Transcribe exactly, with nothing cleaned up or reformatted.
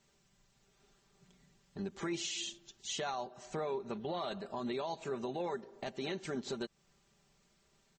And the priest shall throw the blood on the altar of the Lord at the entrance of the